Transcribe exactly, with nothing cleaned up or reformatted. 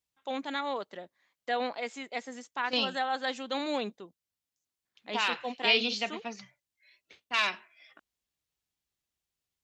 ponta na outra. Então, esse, essas espátulas, Sim. elas ajudam muito. A gente tá. tem que comprar e aí a gente isso. dá pra fazer. Tá.